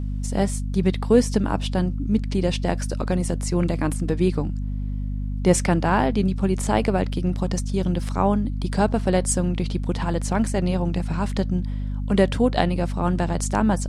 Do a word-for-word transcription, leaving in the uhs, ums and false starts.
S S die mit größtem Abstand mitgliederstärkste Organisation der ganzen Bewegung. Der Skandal, den die Polizeigewalt gegen protestierende Frauen, die Körperverletzungen durch die brutale Zwangsernährung der Verhafteten und der Tod einiger Frauen bereits damals